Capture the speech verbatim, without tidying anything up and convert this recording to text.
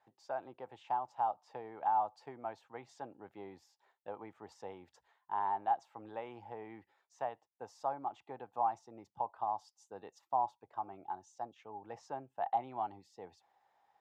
certainly give a shout out to our two most recent reviews that we've received. And that's from Lee, who said there's so much good advice in these podcasts that it's fast becoming an essential listen for anyone who's serious.